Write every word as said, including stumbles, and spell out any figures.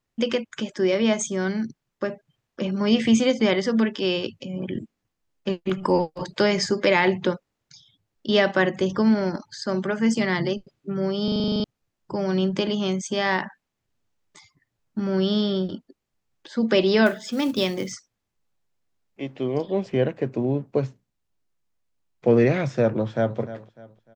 de que, que estudie aviación, pues es muy difícil estudiar eso porque el, el costo es súper alto. Y aparte es como son profesionales muy con una inteligencia muy superior, ¿sí me entiendes? ¿Y tú no consideras que tú, pues, podrías hacerlo? O sea, porque